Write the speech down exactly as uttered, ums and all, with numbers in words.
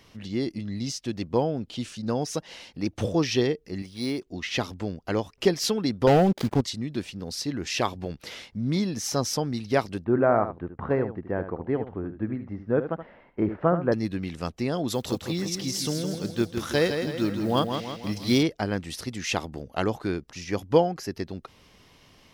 publié une liste des banques qui financent les projets liés au charbon. Alors, quelles sont les banques qui continuent de financer le charbon ? mille cinq cents milliards de dollars de prêts ont été accordés entre deux mille dix-neuf et fin de l'année deux mille vingt et un aux entreprises qui sont de près ou de loin liées à l'industrie du charbon. Alors que plusieurs banques s'étaient donc